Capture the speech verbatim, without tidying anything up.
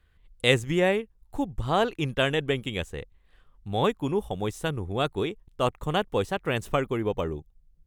S B আইৰ খুব ভাল ইণ্টাৰনেট বেংকিং আছে। মই কোনো সমস্যা নোহোৱাকৈ তৎক্ষণাত পইচা ট্ৰেন্সফাৰ কৰিব পাৰোঁ।